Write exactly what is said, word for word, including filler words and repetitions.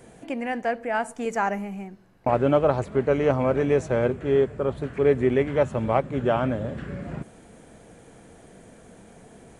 के निरंतर प्रयास किए जा रहे हैं। माधवनगर हॉस्पिटल ये हमारे लिए शहर की एक तरफ से पूरे जिले की का संभाग की जान है।